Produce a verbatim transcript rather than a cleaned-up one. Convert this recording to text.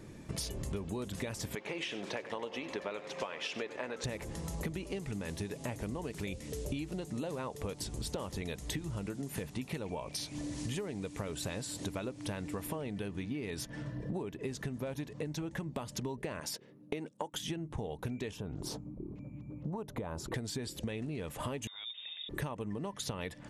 The wood gasification technology developed by Schmidt Enertech can be implemented economically even at low outputs starting at two hundred fifty kilowatts. During the process, developed and refined over years, wood is converted into a combustible gas in oxygen-poor conditions. Wood gas consists mainly of hydrogen, carbon monoxide